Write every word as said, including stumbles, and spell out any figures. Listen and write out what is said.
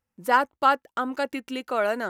जातपात आमकां तितली कळना.